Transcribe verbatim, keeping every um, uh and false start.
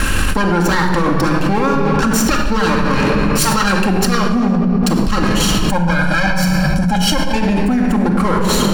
One was after Blackpool and stuck loudly, so that I can tell whom to punish. From their acts, the ship may be freed from the curse.